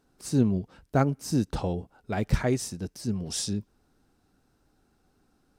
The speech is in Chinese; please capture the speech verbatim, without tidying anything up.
字母当字头来开始的字母诗。